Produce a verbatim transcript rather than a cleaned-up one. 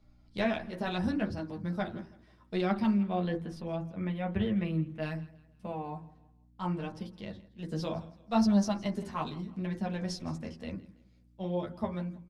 Jag, jag tävlar hundra procent mot mig själv. Och jag kan vara lite så att men jag bryr mig inte vad andra tycker. Lite så. Bara som en sån en detalj när vi tävlar i Västmanlandsdeltävling. Och kom en